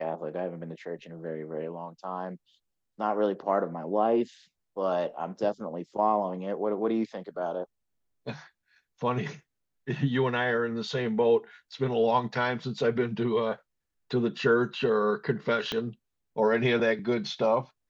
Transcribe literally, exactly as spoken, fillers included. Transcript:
Catholic. I haven't been to church in a very, very long time. Not really part of my life, but I'm definitely following it. What What do you think about it? Funny, you and I are in the same boat. It's been a long time since I've been to uh to the church or confession or any of that good stuff.